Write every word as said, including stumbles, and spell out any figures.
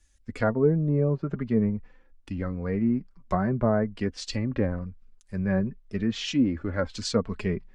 The cavalier kneels at the beginning, the young lady by and by gets tamed down, and then it is she who has to supplicate.